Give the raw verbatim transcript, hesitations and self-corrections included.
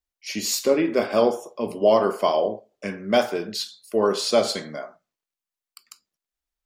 She studied the health of waterfowl and methods for assessing them.